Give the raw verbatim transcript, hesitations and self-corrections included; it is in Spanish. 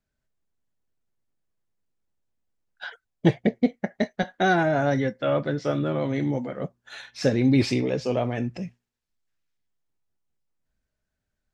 Yo estaba pensando lo mismo, pero ser invisible solamente.